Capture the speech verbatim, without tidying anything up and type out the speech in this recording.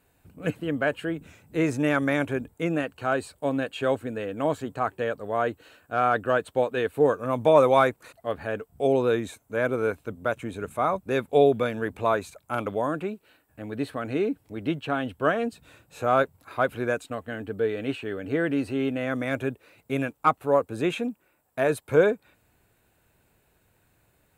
lithium battery is now mounted in that case on that shelf in there, nicely tucked out the way. Uh, great spot there for it. And by the way, I've had all of these out of the, the batteries that have failed. They've all been replaced under warranty. And with this one here, we did change brands, so hopefully that's not going to be an issue. And here it is here now mounted in an upright position as per